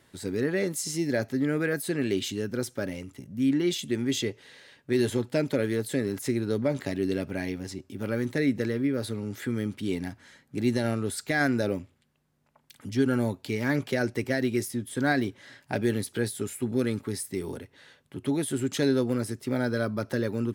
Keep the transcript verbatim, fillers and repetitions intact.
Lo sapere Renzi, si tratta di un'operazione lecita, trasparente. Di illecito invece vedo soltanto la violazione del segreto bancario e della privacy. I parlamentari di Italia Viva sono un fiume in piena, gridano allo scandalo, giurano che anche alte cariche istituzionali abbiano espresso stupore in queste ore. Tutto questo succede dopo una settimana della battaglia condotta